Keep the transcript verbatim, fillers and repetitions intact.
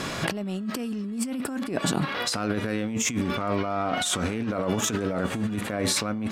Clemente il Misericordioso. Salve cari amici, vi parla Sohail dalla Voce della Repubblica Islamica